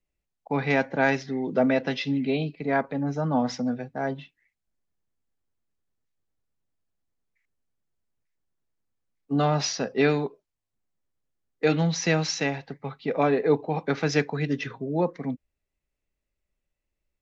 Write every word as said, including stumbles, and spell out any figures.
correr atrás do, da meta de ninguém e criar apenas a nossa, na verdade. Nossa, eu, eu não sei ao certo, porque, olha, eu, cor- eu fazia corrida de rua por um